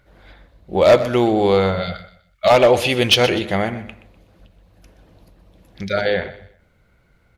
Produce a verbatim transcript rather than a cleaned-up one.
وقبله اه آه، لا وفي بن شرقي كمان. ده هي.